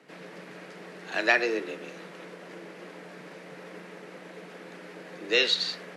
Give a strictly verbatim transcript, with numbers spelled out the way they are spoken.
And that is the meaning. This